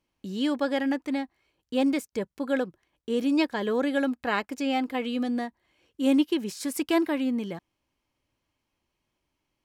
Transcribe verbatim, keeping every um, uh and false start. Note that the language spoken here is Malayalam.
ഈ ഉപകരണത്തിന് എൻറെ സ്റ്റെപ്പുകളും എരിഞ്ഞ കലോറികളും ട്രാക്ക് ചെയ്യാൻ കഴിയുമെന്ന് എനിക്ക് വിശ്വസിക്കാൻ കഴിയുന്നില്ല!